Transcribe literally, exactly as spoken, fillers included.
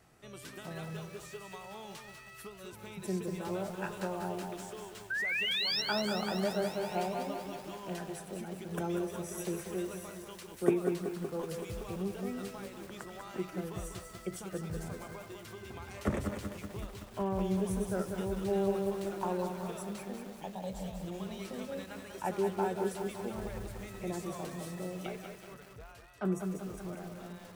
It's in vanilla, I feel like, I don't know, I've never had it, and I just feel like vanilla is the safest flavor you can go with anything, because it's vanilla. Um, this is a herbal aloe concentrate. I got it at mango. I did buy this before, and I just like mango. Like, I'm just gonna